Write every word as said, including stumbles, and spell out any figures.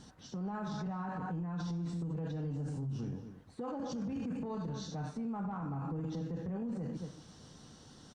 što naš grad i naši sugrađani zaslužuju. Stoga ću biti podrška svima vama koji ćete preuzeti